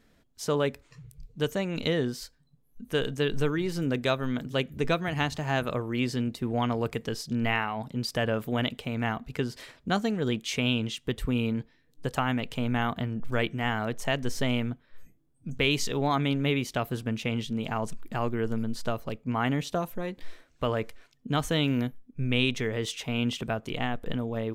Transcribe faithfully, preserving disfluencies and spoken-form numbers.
So like the thing is, the, the the reason the government like the government has to have a reason to want to look at this now instead of when it came out, because nothing really changed between the time it came out and right now. It's had the same base. Well, I mean, maybe stuff has been changed in the al algorithm and stuff, like minor stuff, right? But like nothing major has changed about the app in a way